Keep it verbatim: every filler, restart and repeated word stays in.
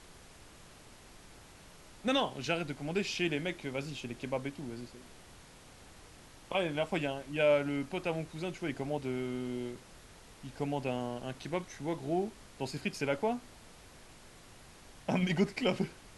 Non, non, j'arrête de commander chez les mecs, vas-y, chez les kebabs et tout, vas-y. Ah, la dernière fois, il y, y a le pote à mon cousin, tu vois, il commande... Euh, il commande un, un kebab, tu vois, gros. Dans ses frites, c'est là quoi? Un mégot de clope.